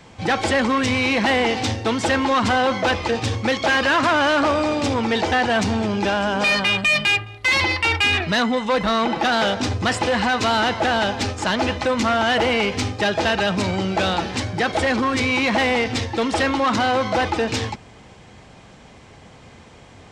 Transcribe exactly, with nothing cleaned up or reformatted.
जब से हुई है तुमसे मोहब्बत मिलता रहा हूँ मिलता रहूँगा। मैं हूँ वो ढोंका मस्त हवा का संग तुम्हारे चलता रहूँगा। जब से हुई है तुमसे मोहब्बत